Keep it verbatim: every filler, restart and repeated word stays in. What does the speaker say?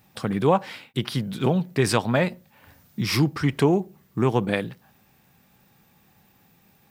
entre les doigts et qui donc désormais joue plutôt le rebelle.